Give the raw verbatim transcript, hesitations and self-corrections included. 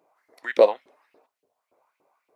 Oui, pardon.